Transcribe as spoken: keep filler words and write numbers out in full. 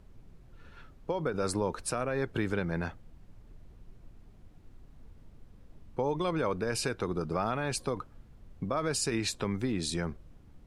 Pobjeda zlog cara je privremena. Poglavlja od desetog do dvanaestog bave se istom vizijom.